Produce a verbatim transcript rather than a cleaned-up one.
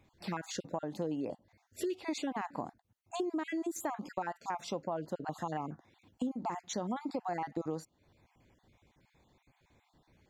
کفش و پالتویه. فکرشو نکن. این من نیستم که باید کفش و پالتو بخرم. این بچه هان که باید درست